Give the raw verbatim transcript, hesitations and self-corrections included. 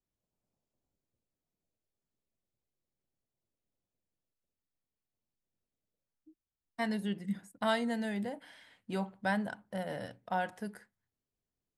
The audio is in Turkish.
Sen özür diliyorsun. Aynen öyle. Yok ben e, artık